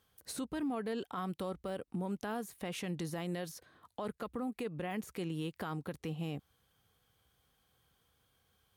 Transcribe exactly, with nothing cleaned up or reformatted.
Super model عام طور پر ممتاز fashion designers اور کپڑوں کے برانڈز کے لیے کام کرتے ہیں۔